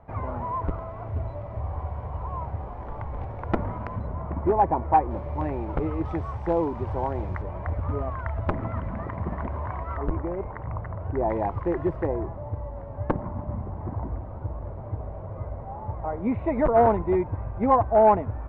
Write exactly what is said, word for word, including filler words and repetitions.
I feel like I'm fighting a plane. It, it's just so disorienting. Yeah. Are you good? Yeah, yeah. Stay, just stay. All right, you should. You're on him, dude. You are on him.